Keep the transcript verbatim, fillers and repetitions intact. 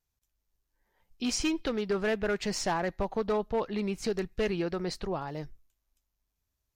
I sintomi dovrebbero cessare poco dopo l'inizio del periodo mestruale.